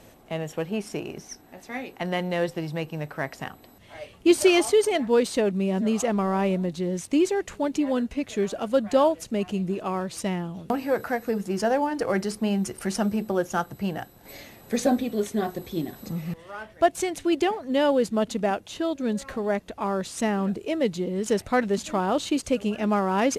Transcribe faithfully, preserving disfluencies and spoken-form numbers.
and it's what he sees. That's right. And then knows that he's making the correct sound. You see, as Suzanne Boyce showed me on these M R I images, these are twenty-one pictures of adults making the R sound. Don't hear it correctly with these other ones, or it just means for some people it's not the peanut? For some people it's not the peanut. Mm-hmm. But since we don't know as much about children's correct R sound images, as part of this trial, she's taking M R Is